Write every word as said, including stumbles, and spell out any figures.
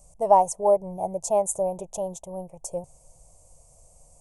The Vice Warden and the Chancellor interchanged a wink or two.